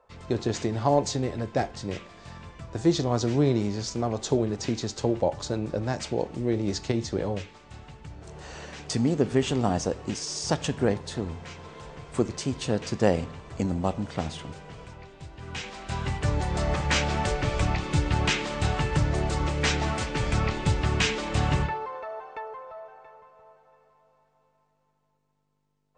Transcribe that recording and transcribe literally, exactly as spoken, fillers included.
You're just enhancing it and adapting it. The visualiser really is just another tool in the teacher's toolbox, and, and that's what really is key to it all. To me, the visualiser is such a great tool for the teacher today in the modern classroom.